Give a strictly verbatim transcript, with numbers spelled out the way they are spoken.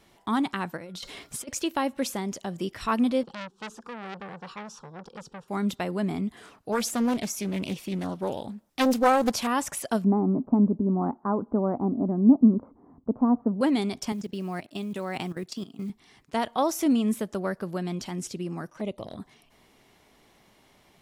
On average, sixty-five percent of the cognitive and physical labor of a household is performed by women or someone assuming a female role. And while the tasks of men tend to be more outdoor and intermittent, the tasks of women tend to be more indoor and routine. That also means that the work of women tends to be more critical.